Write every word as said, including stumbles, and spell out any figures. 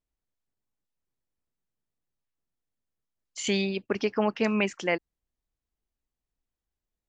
Sí, porque como que mezcla.